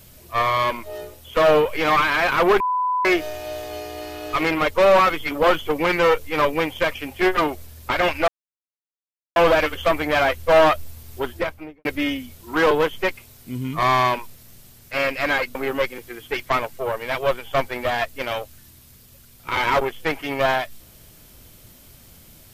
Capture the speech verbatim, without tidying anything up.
Um, so, you know, I, I wouldn't say, I mean, my goal obviously was to win the, you know, win Section two. I don't know that it was something that I thought was definitely going to be realistic. Mm-hmm. Um, and, and I, we were making it to the state Final Four. I mean, that wasn't something that, you know, I, I was thinking that